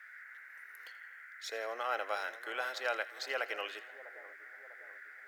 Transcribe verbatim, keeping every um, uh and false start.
Se on aina vähän. Kyllähän siellä, sielläkin olisi